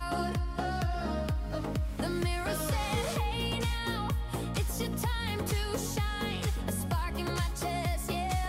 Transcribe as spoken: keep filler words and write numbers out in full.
The mirror said, hey now, it's your time to shine. A spark in my chest, yeah.